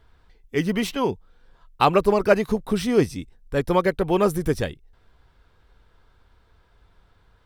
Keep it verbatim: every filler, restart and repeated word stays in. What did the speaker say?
এই যে বিষ্ণু, আমরা তোমার কাজে খুব খুশি হয়েছি, তাই তোমাকে একটা বোনাস দিতে চাই।